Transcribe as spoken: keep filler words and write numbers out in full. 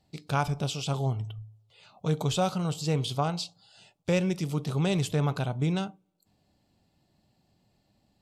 ή κάθετα στο σαγόνι του. Ο εικοσάχρονος James Vance παίρνει τη βουτυγμένη στο αίμα καραμπίνα